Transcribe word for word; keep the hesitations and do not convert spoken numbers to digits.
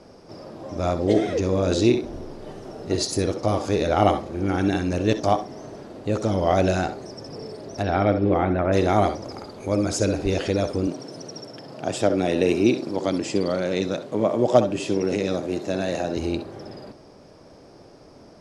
باب جواز استرقاق العرب، بمعنى أن الرق يقع على العرب وعلى غير العرب، والمسألة فيها خلاف أشرنا إليه، وقد نشير إليه أيضا في ثنايا هذه